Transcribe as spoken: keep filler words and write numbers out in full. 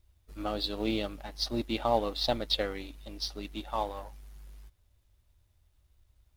Mausoleum at Sleepy Hollow Cemetery in Sleepy Hollow.